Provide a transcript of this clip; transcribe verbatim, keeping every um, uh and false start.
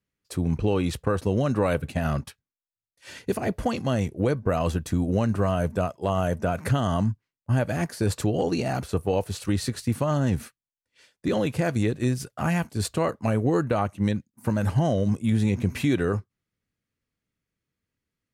to employee's personal OneDrive account. If I point my web browser to OneDrive dot live dot com, I have access to all the apps of Office three sixty-five. The only caveat is I have to start my Word document from at home using a computer